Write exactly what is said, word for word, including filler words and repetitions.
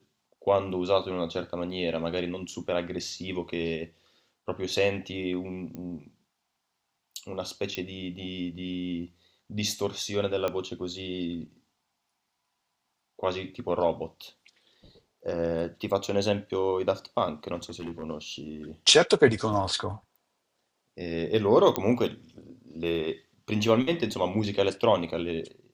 quando usato in una certa maniera, magari non super aggressivo, che proprio senti un- un- una specie di, di- di distorsione della voce così quasi tipo robot. Eh, ti faccio un esempio, i Daft Punk, non so se li conosci. Certo che li conosco. E, e loro comunque, le- principalmente insomma musica elettronica, le-